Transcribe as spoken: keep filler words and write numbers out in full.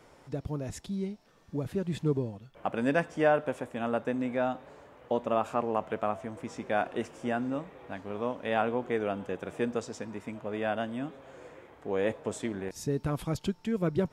d'apprendre à skier ou à faire du snowboard. Aprender a esquiar, perfeccionar la técnica o trabajar la preparación física esquiando, ¿de acuerdo? Es algo que durante trescientos sesenta y cinco días al año pues es posible. Cette infrastructure va bien